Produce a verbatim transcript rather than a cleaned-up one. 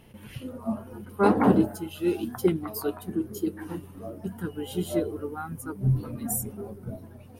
twakurikije icyemezo cy urukiko bitabujije urubanza gukomeza